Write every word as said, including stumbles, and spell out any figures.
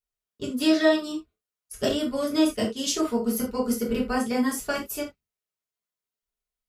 «И где же они? Скорее бы узнать, какие еще фокусы-покусы припас для нас Фатти».